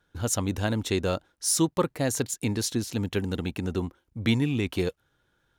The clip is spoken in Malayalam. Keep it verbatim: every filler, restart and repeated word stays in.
സംവിധാനം ചെയ്ത സൂപ്പർ കാസറ്റ്സ് ഇൻഡസ്ട്രീസ് ലിമിറ്റഡ് നിർമ്മിക്കുന്നതും ബിനിലിലേക്ക്